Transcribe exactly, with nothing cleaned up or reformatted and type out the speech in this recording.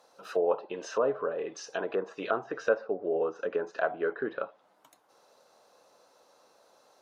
fought in slave raids and against the unsuccessful wars against Abeokuta.